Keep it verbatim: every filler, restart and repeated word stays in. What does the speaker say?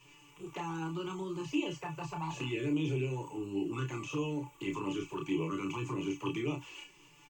I que dona molt de sí els caps de setmana. Sí, era més allò, una cançó i informació esportiva, una cançó i informació esportiva.